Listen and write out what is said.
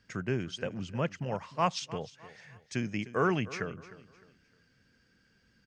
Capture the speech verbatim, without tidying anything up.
introduced that was much more hostile to the early church